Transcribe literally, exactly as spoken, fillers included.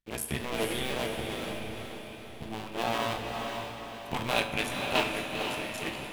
un estilo de vida, como, como una forma de presentarte, por así decirlo.